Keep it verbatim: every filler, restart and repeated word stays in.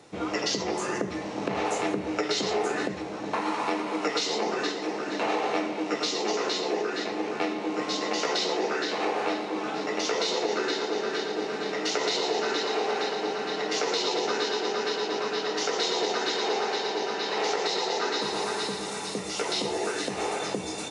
Accelerate. Accelerate. Accelerate. Accelerate. Accelerate.